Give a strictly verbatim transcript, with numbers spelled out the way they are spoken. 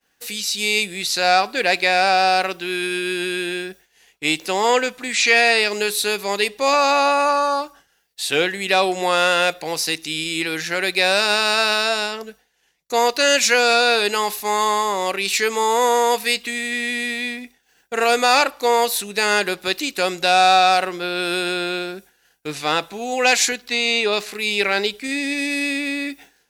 officier hussard de la garde. Étant le plus cher ne se vendait pas, celui-là au moins, pensait-il, je le garde. Quand un jeune enfant richement vêtu, remarquant soudain le petit homme d'armes, vint pour l'acheter offrir un écu,